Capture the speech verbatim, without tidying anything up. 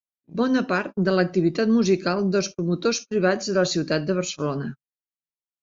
Bona part de l'activitat musical dels promotors privats de la ciutat de Barcelona.